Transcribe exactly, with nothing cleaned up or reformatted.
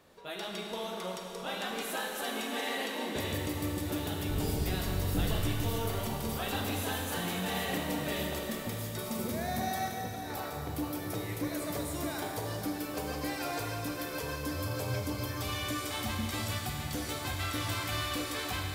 Baila mi porro, baila mi salsa y mi merengue. Baila mi cumbia, baila mi porro, baila mi salsa y mi merengue. Y con esa mesura.